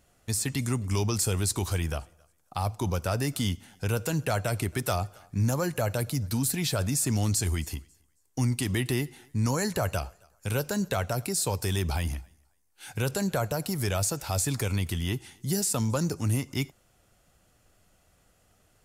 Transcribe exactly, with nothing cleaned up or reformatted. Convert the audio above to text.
City group global service को खरीदा। आपको बता दें कि रतन टाटा के पिता नवल टाटा की दूसरी शादी सिमोन से हुई थी। उनके बेटे नोएल टाटा रतन टाटा के सौतेले भाई हैं। रतन टाटा की विरासत हासिल करने के लिए यह संबंध उन्हें एक